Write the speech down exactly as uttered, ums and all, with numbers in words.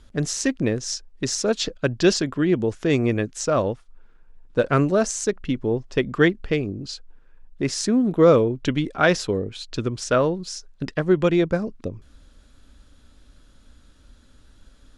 And sickness is such a disagreeable thing in itself that unless sick people take great pains, they soon grow to be eyesores to themselves and everybody about them.